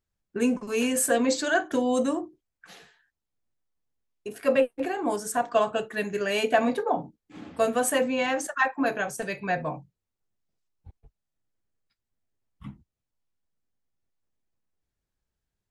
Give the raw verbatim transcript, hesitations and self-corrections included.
linguiça, mistura tudo e fica bem cremoso, sabe? Coloca creme de leite, é muito bom. Quando você vier, você vai comer para você ver como é bom.